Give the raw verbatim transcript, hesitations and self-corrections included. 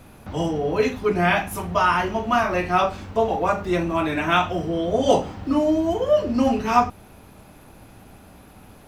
โอ้ยคุณฮะสบายมากๆเลยครับต้องบอกว่าเตียงนอนเนี่ยนะฮะโอ้โหนุ่มนุ่มครับ